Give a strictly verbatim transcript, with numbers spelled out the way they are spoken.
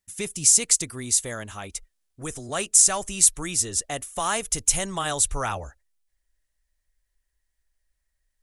fifty-six degrees Fahrenheit, with light southeast breezes at five to ten miles per hour.